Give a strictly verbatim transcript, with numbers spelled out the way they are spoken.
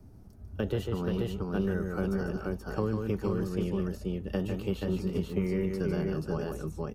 Additionally, Additionally under apartheid, colored people received, received education inferior to that of white.